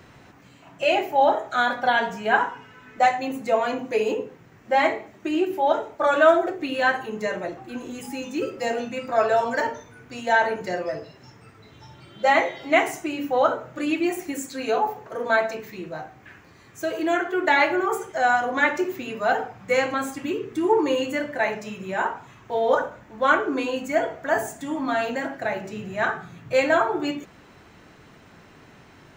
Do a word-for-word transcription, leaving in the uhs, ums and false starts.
A for arthralgia, that means joint pain. Then P for prolonged P R interval. In E C G, there will be prolonged P R interval. Then next P for previous history of rheumatic fever. So in order to diagnose uh, rheumatic fever, there must be two major criteria or one major plus two minor criteria along with